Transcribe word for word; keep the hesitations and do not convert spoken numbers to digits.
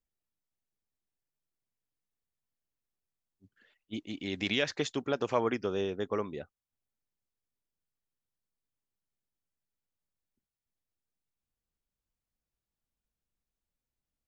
¿Y, y- y dirías que es tu plato favorito de, de Colombia?